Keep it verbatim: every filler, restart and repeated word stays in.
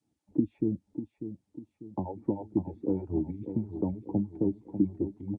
Auflage des Eurovision Song Contest findet